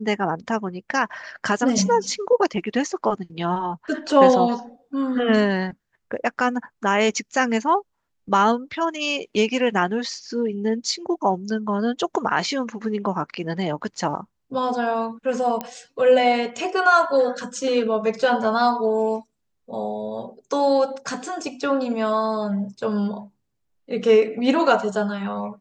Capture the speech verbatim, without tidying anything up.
데가 많다 보니까 가장 네. 친한 친구가 되기도 했었거든요. 그래서 그쵸. 음, 네, 그 약간 나의 직장에서 마음 편히 얘기를 나눌 수 있는 친구가 없는 거는 조금 아쉬운 부분인 것 같기는 해요. 그쵸? 맞아요. 그래서 원래 퇴근하고 같이 뭐 맥주 한잔하고, 어, 또 같은 직종이면 좀 이렇게 위로가 되잖아요.